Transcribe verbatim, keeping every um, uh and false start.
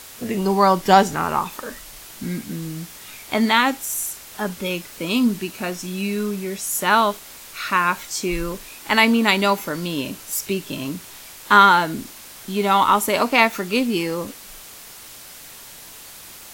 something the world does not offer. Mm-mm. And that's a big thing, because you yourself have to, and I mean, I know for me speaking, um, you know, I'll say, okay, I forgive you.